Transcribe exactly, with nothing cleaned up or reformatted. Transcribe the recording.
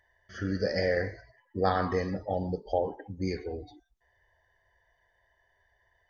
through the air, landing on the parked vehicles.